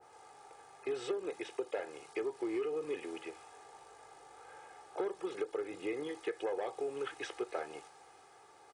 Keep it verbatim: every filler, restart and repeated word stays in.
Из зоны испытаний эвакуированы люди. Корпус для проведения тепловакуумных испытаний.